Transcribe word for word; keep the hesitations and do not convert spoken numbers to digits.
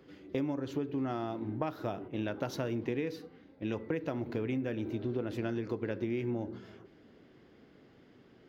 Hemos resuelto una baja en la tasa de interés en los préstamos que brinda el Instituto Nacional del Cooperativismo